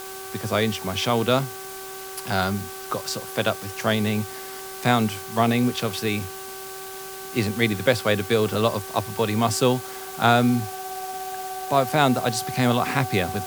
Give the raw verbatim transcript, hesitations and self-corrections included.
because I injured my shoulder. Um, got sort of fed up with training, found running, which obviously isn't really the best way to build a lot of upper body muscle. Um, but I found that I just became a lot happier with